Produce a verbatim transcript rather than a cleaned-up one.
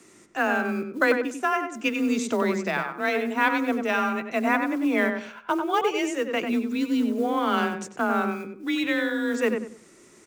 um, right, besides getting these stories down, right, and having them down and having them here, um, what is it that you really want um, readers and